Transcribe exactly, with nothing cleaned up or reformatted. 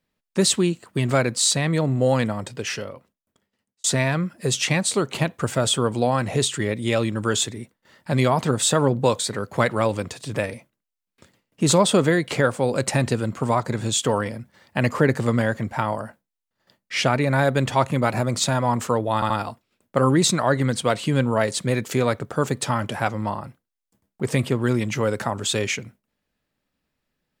This week, we invited Samuel Moyn onto the show. Sam is Chancellor Kent Professor of Law and History at Yale University and the author of several books that are quite relevant to today. He's also a very careful, attentive, and provocative historian and a critic of American power. Shadi and I have been talking about having Sam on for a while, but our recent arguments about human rights made it feel like the perfect time to have him on. We think you'll really enjoy the conversation.